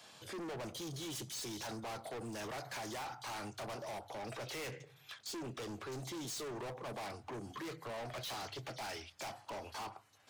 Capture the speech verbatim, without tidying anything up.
ขึ้นเมื่อวันที่ยี่สิบสี่ธันวาคมในรัฐคายะทางตะวันออกของประเทศซึ่งเป็นพื้นที่สู้รบระหว่างกลุ่มเรียกร้องประชาธิปไตยกับกองทัพ